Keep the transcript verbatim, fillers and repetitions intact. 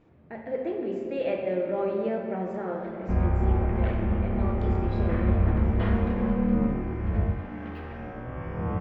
I, I think we stay at the Royal Plaza, expensive right? M R T station, right? Downstairs.